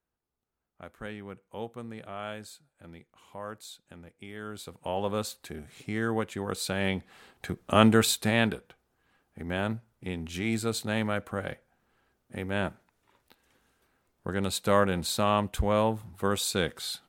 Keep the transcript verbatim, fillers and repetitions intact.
I pray you would open the eyes and the hearts and the ears of all of us to hear what you are saying, to understand it. Amen. In Jesus' name I pray. Amen. We're going to start in Psalm twelve, verse six.